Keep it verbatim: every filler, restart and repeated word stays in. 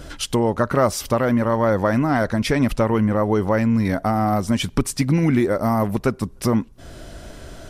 что как раз Вторая мировая война и окончание Второй мировой войны, а, значит, подстегнули а, вот этот...